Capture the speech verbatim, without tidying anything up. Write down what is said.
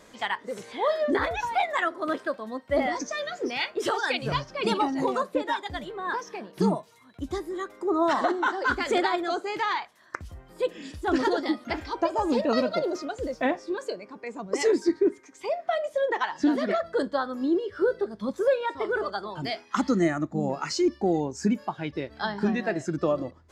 から。でも何してんだろうこの人と思って。いらっしゃいますね。確かに確かに。でもこの世代だから今確かにそういたずらっ子の世代の世代。関さんもそうじゃないですか。カッペさんも先輩とかにもしますでしょ。しますよねカッペさんもね。先輩にするんだから。ザカ君とあの耳ふーとか突然やってくるとかので。あとねあのこう足こうスリッパ履いて踏んでたりするとあの。